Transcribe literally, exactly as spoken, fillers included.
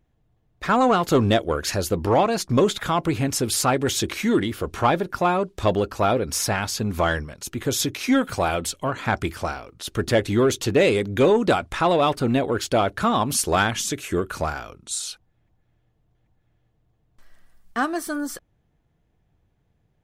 Palo Alto Networks has the broadest, most comprehensive cybersecurity for private cloud, public cloud, and SaaS environments because secure clouds are happy clouds. Protect yours today at go dot palo alto networks dot com slash secure clouds. Amazon's